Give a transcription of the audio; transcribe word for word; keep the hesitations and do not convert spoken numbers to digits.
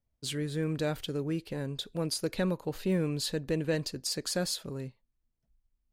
was resumed after the weekend once the chemical fumes had been vented successfully.